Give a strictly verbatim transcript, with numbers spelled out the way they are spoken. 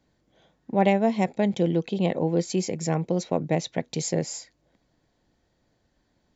Whatever happened to looking at overseas examples for best practices